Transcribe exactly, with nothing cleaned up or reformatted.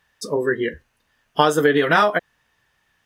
over here. Pause the video now.